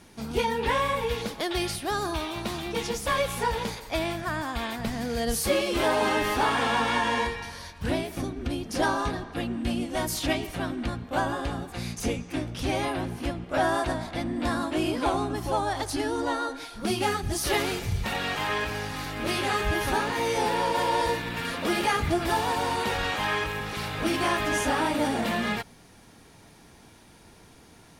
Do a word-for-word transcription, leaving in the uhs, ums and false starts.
Get ready and be strong. Get your sights up and high. Let them see your fire. Pray for me, daughter. Bring me that straight from above. Take good care of your brother, and I'll be home before too long. We got the strength. We got the fire. We got the love. We got desire.